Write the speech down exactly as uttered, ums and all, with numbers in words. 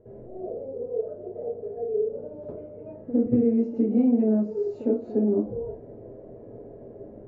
как перевести деньги на счет сыну.